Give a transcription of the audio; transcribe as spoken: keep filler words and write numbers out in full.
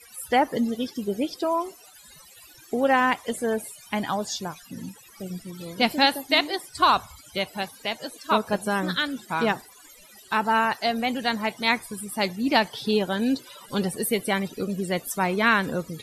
Step in die richtige Richtung oder ist es ein Ausschlachten? So. Der First Step ist top. Der First Step ist top. Das ist ein Anfang. Ja. Aber ähm, wenn du dann halt merkst, es ist halt wiederkehrend und das ist jetzt ja nicht irgendwie seit zwei Jahren irgendwie